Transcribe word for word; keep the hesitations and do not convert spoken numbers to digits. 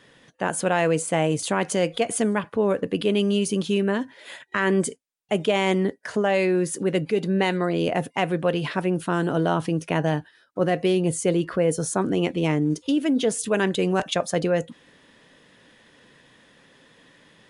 That's what I always say, is try to get some rapport at the beginning using humour, and again, close with a good memory of everybody having fun or laughing together, or there being a silly quiz or something at the end. Even just when I'm doing workshops, I do a